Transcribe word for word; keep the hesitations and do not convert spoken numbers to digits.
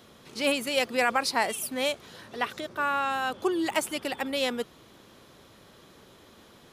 جاهزية كبيرة برشا السنة الحقيقة. كل الأسلاك الأمنية